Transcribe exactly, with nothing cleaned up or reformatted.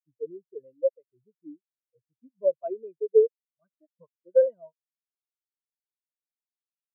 चिंतनीन शेणिल्ल्या पॅकेजीची अचकीत भरपाई मेळटकच मातशें थक्क जालें हांव.